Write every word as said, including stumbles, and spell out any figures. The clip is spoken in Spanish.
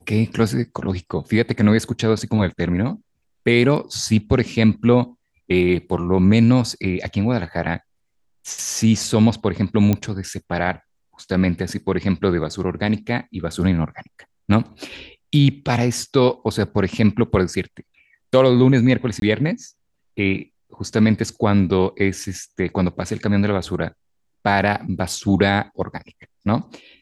¿Qué closet ecológico? Fíjate que no había escuchado así como el término, pero sí, por ejemplo, eh, por lo menos eh, aquí en Guadalajara, sí somos, por ejemplo, mucho de separar justamente así, por ejemplo, de basura orgánica y basura inorgánica, ¿no? Y para esto, o sea, por ejemplo, por decirte, todos los lunes, miércoles y viernes, eh, justamente es cuando es este, cuando pasa el camión de la basura para basura orgánica, ¿no?